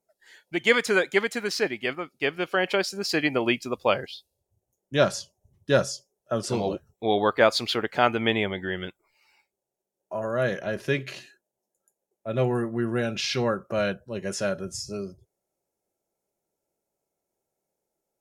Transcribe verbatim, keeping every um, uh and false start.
But give it to the give it to the city. Give the give the franchise to the city and the league to the players. Yes. Yes. Absolutely. We'll, we'll work out some sort of condominium agreement. All right. I think I know we we ran short, but like I said, it's uh,